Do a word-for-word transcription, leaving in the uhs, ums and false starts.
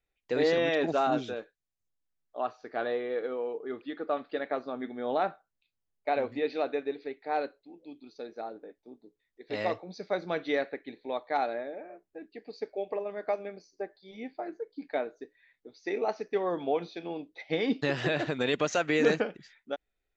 Então isso é, é muito confuso. Exato. Nossa, cara, eu, eu via que eu tava fiquei na casa de um amigo meu lá, cara, eu vi a geladeira dele e falei, cara, tudo industrializado, velho, tudo. Eu falei, é. como você faz uma dieta aqui? Ele falou, cara, é, é tipo, você compra lá no mercado mesmo isso daqui e faz aqui, cara. Você, eu sei lá se tem hormônio, se não tem. Não é nem pra saber, né?